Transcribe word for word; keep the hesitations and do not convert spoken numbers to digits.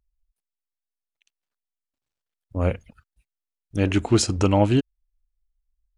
Ouais. Et du coup, ça te donne envie?